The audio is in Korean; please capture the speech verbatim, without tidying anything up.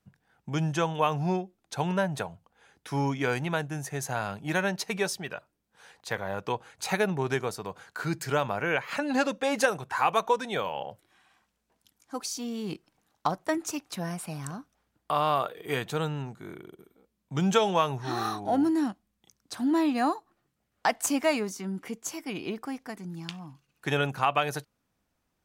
문정왕후 정난정 두 여인이 만든 세상이라는 책이었습니다. 제가요 또 책은 못 읽었어도 그 드라마를 한 회도 빼지 않고 다 봤거든요. 혹시 어떤 책 좋아하세요? 아, 예, 저는 그 문정왕후. 어머나, 정말요? 아, 제가 요즘 그 책을 읽고 있거든요. 그녀는 가방에서